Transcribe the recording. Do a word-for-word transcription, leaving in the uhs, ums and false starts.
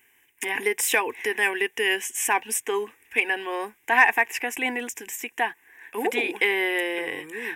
Ja, lidt sjovt. Den er jo lidt øh, samme sted på en eller anden måde. Der har jeg faktisk også lige en lille statistik der. Uh. Fordi øh, uh.